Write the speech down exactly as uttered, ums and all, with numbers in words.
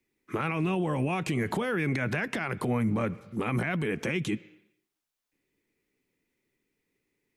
I don't know where a walking aquarium got that kind of coin, but I'm happy to take it.